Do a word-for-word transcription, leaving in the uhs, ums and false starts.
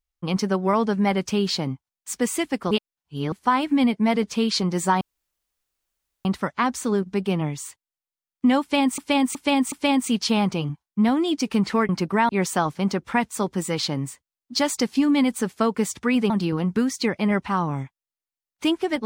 into the world of meditation, specifically a five-minute meditation designed for absolute beginners. No fancy, fancy, fancy, fancy chanting, no need to contort and to ground yourself into pretzel positions, just a few minutes of focused breathing around you and boost your inner power. Think of it